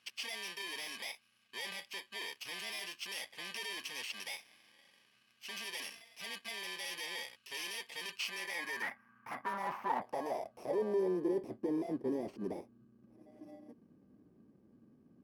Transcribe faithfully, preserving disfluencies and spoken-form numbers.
피라님도 오란다. 원합족부 전산화 지침에 공개를 요청했습니다. 순실대는 편입학 멤버의 경우 개인의 권익 침해가 우려돼 답변할 수 없다며 다른 내용들의 답변만 보내왔습니다.